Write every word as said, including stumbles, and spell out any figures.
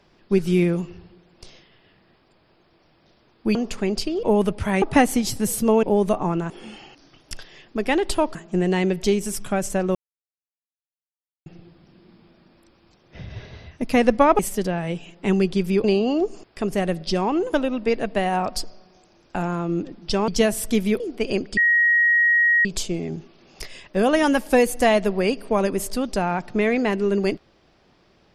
with you. We twenty, all the praise passage this morning, all the honour. We're going to talk in the name of Jesus Christ our Lord. Okay, the Bible is today, and we give you comes out of John, a little bit about um, John. Just give you the empty tomb. Early on the first day of the week, while it was still dark, Mary Magdalene went